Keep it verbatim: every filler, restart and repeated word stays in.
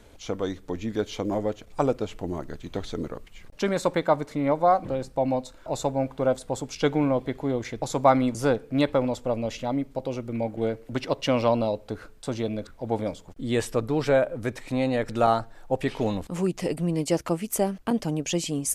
Trzeba ich podziwiać, szanować, ale też pomagać i to chcemy robić. Czym jest opieka wytchnieniowa? To jest pomoc osobom, które w sposób szczególny opiekują się osobami z niepełnosprawnościami po to, żeby mogły być odciążone od tych codziennych obowiązków. Jest to duże wytchnienie dla opiekunów. Wójt gminy Dziadkowice Antoni Brzeziński.